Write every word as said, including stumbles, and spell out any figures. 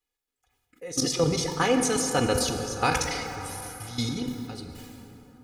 Es ist noch nicht ein Satz dann dazu gesagt, wie, also